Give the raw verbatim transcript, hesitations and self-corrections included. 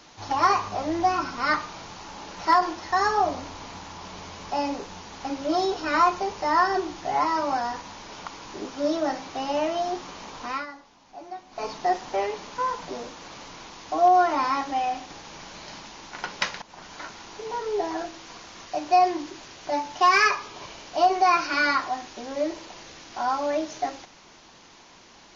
Cat in the Hat comes home, and, and he has his umbrella. And he was very happy, and the fish was very happy. Forever. No. And then the cat in the hat was doing always the